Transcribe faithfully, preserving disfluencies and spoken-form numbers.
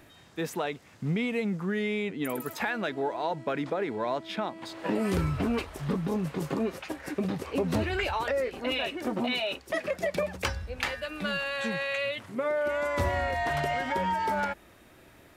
this like meet and greet, you know, pretend like we're all buddy-buddy, we're all chums. It's literally on hey, hey, hey. We made the merch! Merch!